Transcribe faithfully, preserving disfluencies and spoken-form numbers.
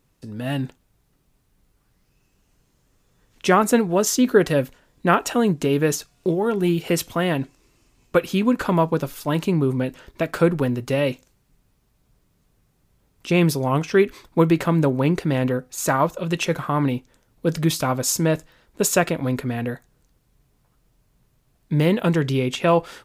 men. Johnson was secretive, not telling Davis or Lee his plan, but he would come up with a flanking movement that could win the day. James Longstreet would become the wing commander south of the Chickahominy, with Gustavus Smith the second wing commander. Men under D H Hill